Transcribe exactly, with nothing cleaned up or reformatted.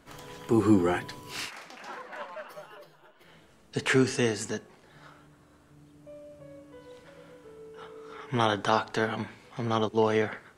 Boo-hoo, right? The truth is that I'm not a doctor, I'm, I'm not a lawyer.